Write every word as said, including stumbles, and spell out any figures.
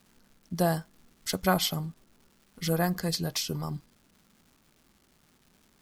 D. Przepraszam, że rękę źle trzymam.